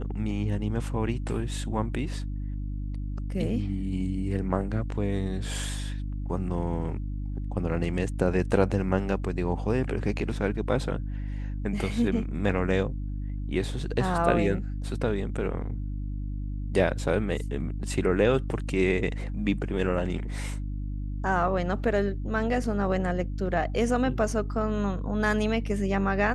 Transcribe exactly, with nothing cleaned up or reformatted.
mi anime favorito es One Piece. Ok. Y el manga, pues, cuando, cuando el anime está detrás del manga, pues digo, joder, pero es que quiero saber qué pasa. Entonces me lo leo. Y eso, es- eso Ah, está bueno. bien, eso está bien, pero ya, ¿sabes? Me- em, si lo leo es porque vi primero el anime. Ah, bueno, pero el manga es una buena lectura. Eso me pasó con un un anime que se llama